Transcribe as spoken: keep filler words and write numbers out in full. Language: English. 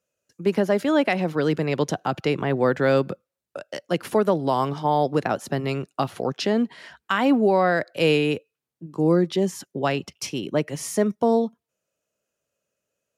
because I feel like I have really been able to update my wardrobe like for the long haul without spending a fortune. I wore a gorgeous white tee, like a simple